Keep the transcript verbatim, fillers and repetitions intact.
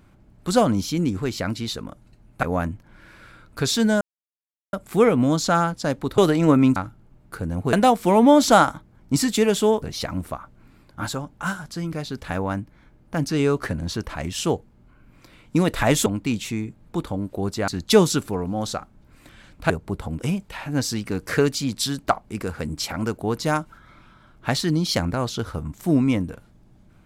不知道你心里会想起什么台湾。可是呢，福尔摩沙在不同的英文名字可能会谈到 Formosa， 你是觉得说的想法啊，说啊这应该是台湾，但这也有可能是台塑，因为台塑地区不同国家是就是 Formosa， 它有不同的，哎，它那是一个科技之岛，一个很强的国家，还是你想到是很负面的？